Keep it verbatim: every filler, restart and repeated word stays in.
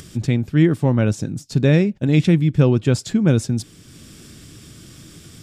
contain three or four medicines. Today, an H I V pill with just two medicines